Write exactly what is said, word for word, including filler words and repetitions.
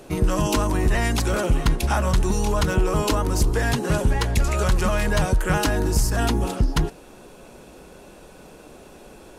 You know how it ends, girl. I don't do on the low, I'm a spender. You gon' join that cry in December.